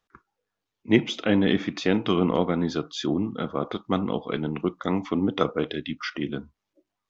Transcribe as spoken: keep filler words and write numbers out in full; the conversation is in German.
Nebst einer effizienteren Organisation erwartet man auch einen Rückgang von Mitarbeiterdiebstählen.